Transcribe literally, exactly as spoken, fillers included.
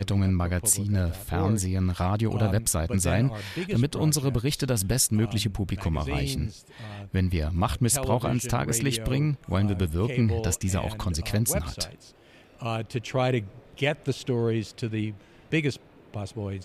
Zeitungen, Magazine, Fernsehen, Radio oder Webseiten sein, damit unsere Berichte das bestmögliche Publikum erreichen. Wenn wir Machtmissbrauch ans Tageslicht bringen, wollen wir bewirken, dass dieser auch Konsequenzen hat.